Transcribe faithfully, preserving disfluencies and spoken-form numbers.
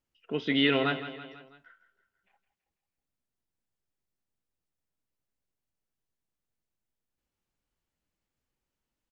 Conseguiram, né?